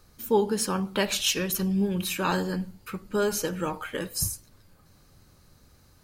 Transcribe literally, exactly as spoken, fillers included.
focus on textures and moods rather than propulsive rock riffs.